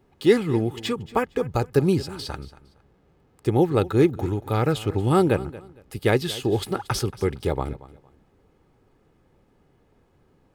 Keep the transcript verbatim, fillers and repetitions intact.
کینٛہہ لوٗکھ چھ بڈٕ بدتمیز آسان۔ تمو لگٲوۍ گلوکارس روانگن تکیاز سُہ اوس نہٕ اصل پٲٹھۍ گیوان۔